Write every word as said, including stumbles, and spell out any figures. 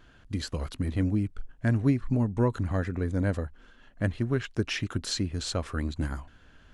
These thoughts made him weep, and weep more broken-heartedly than ever, and he wished that she could see his sufferings now.